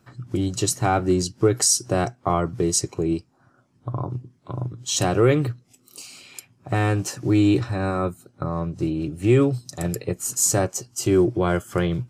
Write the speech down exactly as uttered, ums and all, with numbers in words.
we just have these bricks that are basically um, um, shattering. And we have um, the view, and it's set to wireframe